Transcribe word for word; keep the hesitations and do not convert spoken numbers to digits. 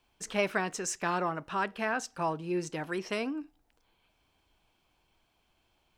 This is K. Francis Scott on a podcast called Used Everything.